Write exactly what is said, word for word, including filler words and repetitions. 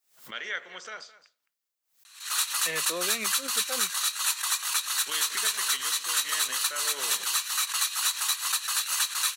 María, ¿cómo estás? Eh, ¿Todo bien? ¿Y tú qué tal? Pues fíjate que yo estoy bien, he estado